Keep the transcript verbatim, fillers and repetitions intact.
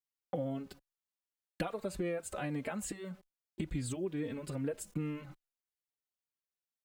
Und dadurch, dass wir jetzt eine ganze Episode in unserem letzten